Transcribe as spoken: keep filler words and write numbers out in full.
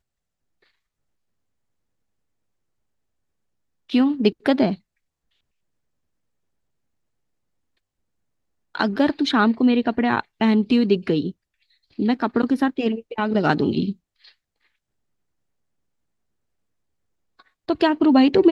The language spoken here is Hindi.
क्यों दिक्कत है? अगर तू शाम को मेरे कपड़े आ- पहनती हुई दिख गई, मैं कपड़ों के साथ तेल में आग लगा दूंगी। तो क्या करूं भाई, तू